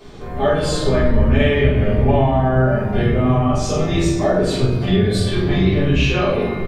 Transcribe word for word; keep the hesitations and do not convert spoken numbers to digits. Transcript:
Artists like Monet and Renoir and Degas, some of these artists refuse to be in a show.